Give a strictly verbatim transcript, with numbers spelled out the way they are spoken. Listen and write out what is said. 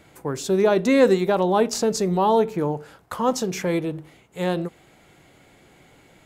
force. So the idea that you got a light-sensing molecule concentrated in